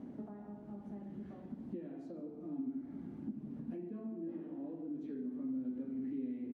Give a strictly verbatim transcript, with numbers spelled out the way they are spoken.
provide outside people? Yeah, so um, I don't know all of the material from the W P A